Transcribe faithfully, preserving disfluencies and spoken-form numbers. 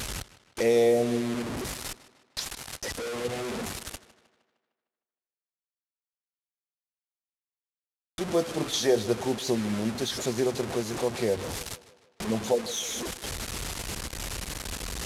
É... Tu, para te protegeres da corrupção do mundo, tens que fazer outra coisa qualquer. Não podes...